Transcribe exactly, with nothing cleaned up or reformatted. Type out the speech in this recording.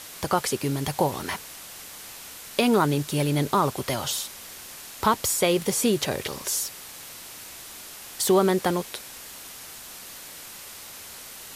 kaksikymmentäkolme. Englanninkielinen alkuteos. Pups Save the Sea Turtles. Suomentanut